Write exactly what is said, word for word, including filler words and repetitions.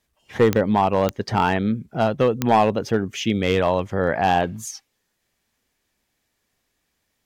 favorite model at the time, uh, the, the model that sort of she made all of her ads.